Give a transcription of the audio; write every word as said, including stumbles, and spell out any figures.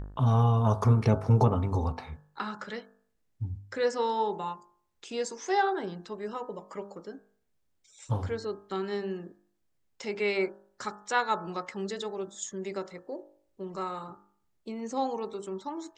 아, 그럼 내가 본 건 아닌 것 같아. 아, 그래? 음. 그래서 막 뒤에서 후회하는 인터뷰하고 막 그렇거든? 어, 그래서 나는 되게 각자가 뭔가 경제적으로도 준비가 되고 뭔가 인성으로도 좀 성숙해